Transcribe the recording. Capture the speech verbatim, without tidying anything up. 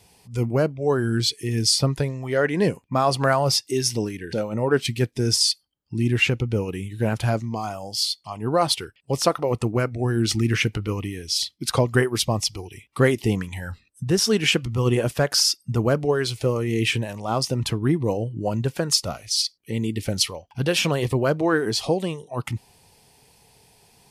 The Web Warriors is something we already knew. Miles Morales is the leader. So in order to get this leadership ability, you're going to have to have Miles on your roster. Let's talk about what the Web Warriors leadership ability is. It's called Great Responsibility. Great theming here. This leadership ability affects the Web Warriors affiliation and allows them to re-roll one defense dice, any defense roll. Additionally, if a Web Warrior is holding or con-